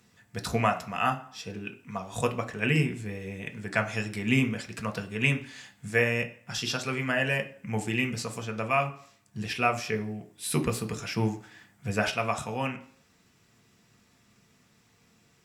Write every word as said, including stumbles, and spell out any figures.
בתחום ההטמעה של מערכות בכללי וגם הרגלים, איך לקנות הרגלים, והשישה שלבים האלה מובילים בסופו של דבר לשלב שהוא סופר סופר חשוב, וזה השלב האחרון.